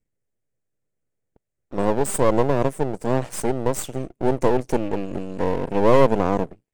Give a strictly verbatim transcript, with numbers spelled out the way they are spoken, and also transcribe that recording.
ما هو بص، اللي انا اعرفه ان طه حسين مصري، وانت قلت ال- ال- ال- الرواية بالعربي.